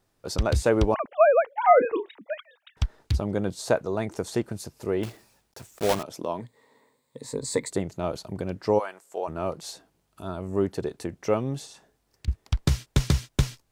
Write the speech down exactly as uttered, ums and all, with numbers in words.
And let's say we want, so I'm going to set the length of sequencer three to four notes long. It's at sixteenth notes. I'm going to draw in four notes. I've routed it to drums.